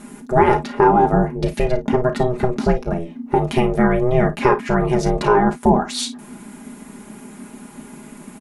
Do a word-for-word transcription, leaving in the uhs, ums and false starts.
Grant, however, defeated Pemberton completely and came very near capturing his entire force.